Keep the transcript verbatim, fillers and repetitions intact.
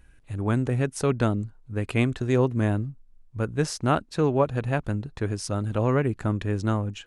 And when they had so done, they came to the old man, but this not till what had happened to his son had already come to his knowledge.